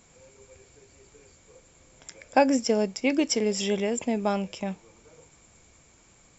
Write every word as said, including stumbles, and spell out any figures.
как сделать двигатель из железной банки